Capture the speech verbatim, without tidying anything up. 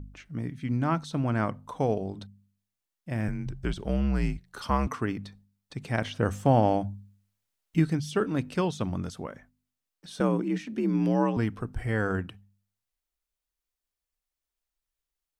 I mean, if you knock someone out cold and there's only concrete to catch their fall, you can certainly kill someone this way. So you should be morally prepared